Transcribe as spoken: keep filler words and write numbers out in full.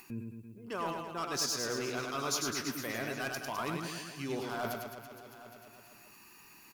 No, not necessarily. Unless you're a true fan, and that's fine. You will have